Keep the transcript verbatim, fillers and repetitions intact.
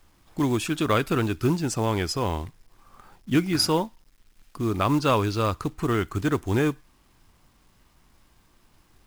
그리고 실제 라이터를 이제 던진 상황에서 여기서 그 남자 여자 커플을 그대로 보내